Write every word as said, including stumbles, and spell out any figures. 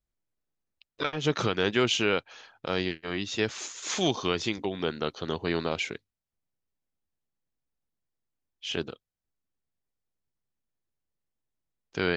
但是可能就是呃有有一些复合性功能的可能会用到水。是的，对。